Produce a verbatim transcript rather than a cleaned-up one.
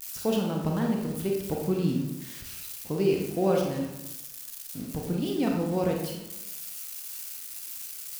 схоже на банальний конфлікт поколінь, коли кожне покоління говорить